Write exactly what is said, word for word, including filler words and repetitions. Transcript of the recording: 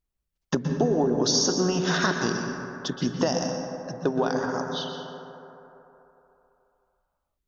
The boy was suddenly happy to be there at the warehouse.